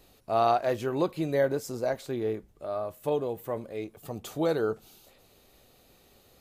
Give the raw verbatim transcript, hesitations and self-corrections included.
Uh, as you're looking there, this is actually a uh, photo from a from Twitter.